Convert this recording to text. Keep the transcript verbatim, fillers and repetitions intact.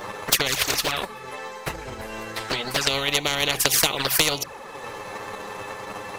situation as well. Green has already a marionette of sat on the field.